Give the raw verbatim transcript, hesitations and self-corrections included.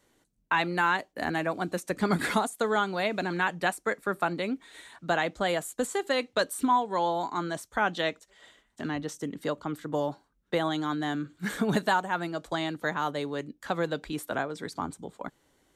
I'm not, and I don't want this to come across the wrong way, but I'm not desperate for funding. But I play a specific but small role on this project, and I just didn't feel comfortable bailing on them without having a plan for how they would cover the piece that I was responsible for.